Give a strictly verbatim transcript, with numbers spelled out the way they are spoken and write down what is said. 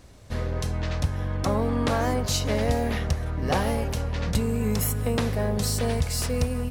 On my chair, like, do you think I'm sexy?